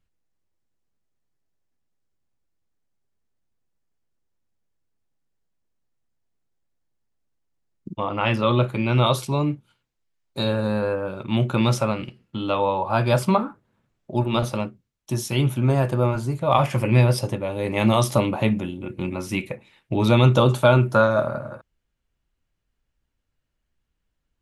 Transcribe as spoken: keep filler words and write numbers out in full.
انا عايز اقول لك ان انا اصلا آه، ممكن مثلا لو هاجي اسمع، قول مثلا تسعين في المية هتبقى مزيكا وعشرة في المية بس هتبقى أغاني. أنا أصلا بحب ال- المزيكا، وزي ما أنت قلت فعلا أنت.